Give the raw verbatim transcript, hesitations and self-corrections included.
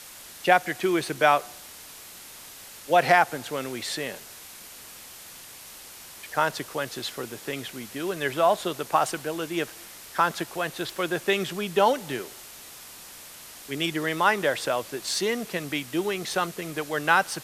Chapter two is about what happens when we sin. There's consequences for the things we do, and there's also the possibility of consequences for the things we don't do. We need to remind ourselves that sin can be doing something that we're not supposed